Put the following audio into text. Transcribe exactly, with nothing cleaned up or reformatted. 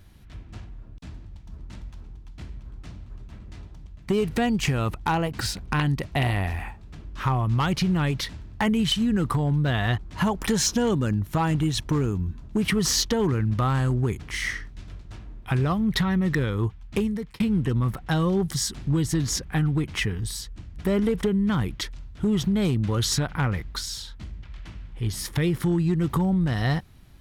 The Adventure of Alex and Air. How a mighty knight and his unicorn mare helped a snowman find his broom, which was stolen by a witch. A long time ago, in the kingdom of elves, wizards and witches, there lived a knight whose name was Sir Alex. His faithful unicorn mare,